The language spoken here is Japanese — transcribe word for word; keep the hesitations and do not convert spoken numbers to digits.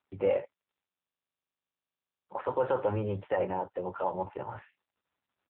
いて、そこちょっと見に行きたいなって僕は思ってます。